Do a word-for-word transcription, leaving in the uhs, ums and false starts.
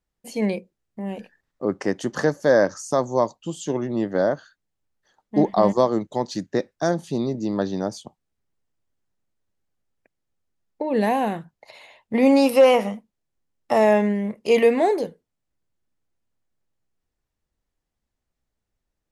Ciné. Ouais. Ok, tu préfères savoir tout sur l'univers ou Mhm. avoir une quantité infinie d'imagination? Oula. L'univers euh, et le monde?